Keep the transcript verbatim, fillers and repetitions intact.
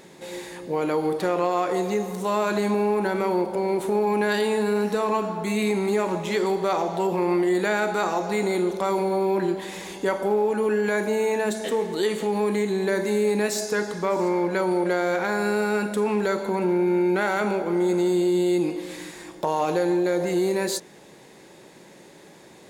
ولو ترى إذ الظالمون موقوفون عند ربهم يرجع بعضهم إلى بعض القول يقول الذين استضعفوا للذين استكبروا لولا أنتم لكنا مؤمنين قال الذين